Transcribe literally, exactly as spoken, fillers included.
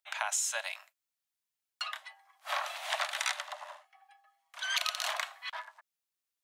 Pass setting.